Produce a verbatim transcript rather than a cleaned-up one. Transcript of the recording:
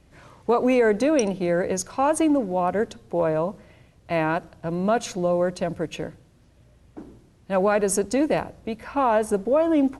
What we are doing here is causing the water to boil at a much lower temperature. Now, why does it do that? Because the boiling